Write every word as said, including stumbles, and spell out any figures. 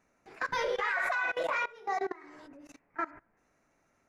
Sabi-sabi doon, ma'am.